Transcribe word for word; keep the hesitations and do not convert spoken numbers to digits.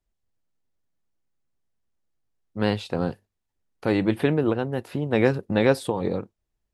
ماشي تمام. طيب الفيلم اللي غنت فيه نجاة نجاة الصغيرة.